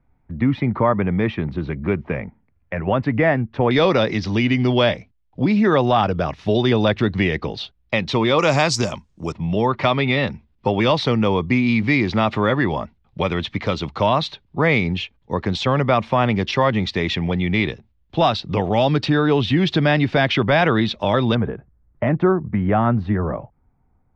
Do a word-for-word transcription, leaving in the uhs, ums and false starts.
Reducing carbon emissions is a good thing. And once again, Toyota is leading the way. We hear a lot about fully electric vehicles, and Toyota has them, with more coming in. But we also know a B E V is not for everyone, whether it's because of cost, range, or concern about finding a charging station when you need it. Plus, the raw materials used to manufacture batteries are limited. Enter Beyond Zero.